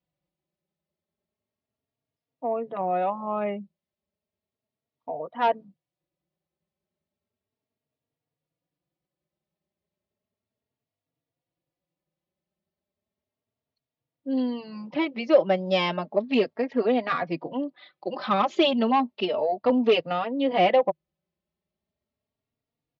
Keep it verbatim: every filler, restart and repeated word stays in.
Ôi trời ơi! Khổ thân. Ừm, thế ví dụ mà nhà mà có việc các thứ này nọ thì cũng cũng khó xin, đúng không? Kiểu, công việc nó như thế đâu có